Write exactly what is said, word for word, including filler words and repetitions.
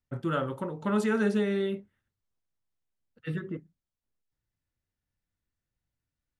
capturarlo. ¿Cono- ¿Conocías ese, ese tipo?